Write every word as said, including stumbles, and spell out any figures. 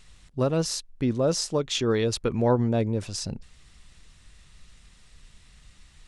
Let us be less luxurious but more magnificent.